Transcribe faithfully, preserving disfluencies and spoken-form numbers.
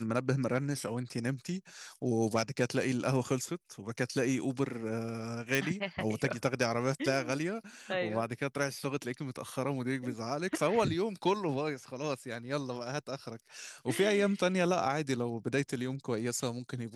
المنبه مرنش او انتي نمتي، وبعد كده تلاقي القهوه خلصت، وبعد كده تلاقي اوبر آه، غالي، او تجي ايوه. تاخدي عربيه بتاع غاليه، ايوه. وبعد كده تروحي الشغل تلاقيكي متاخره ومديرك بيزعلك، فهو اليوم كله بايظ خلاص يعني، يلا بقى هات اخرك. وفي ايام تانية لا عادي، لو بدايه اليوم كويسه ممكن